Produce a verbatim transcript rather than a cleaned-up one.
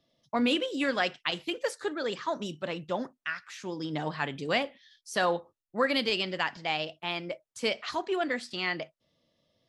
Or maybe you're like, I think this could really help me, but I don't actually know how to do it. So we're going to dig into that today. And to help you understand